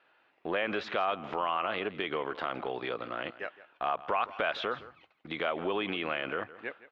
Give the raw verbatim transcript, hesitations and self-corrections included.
Landeskog, Vrana, he had a big overtime goal the other night. Yep. Uh, Brock Besser. You got Willie Nylander. Yep.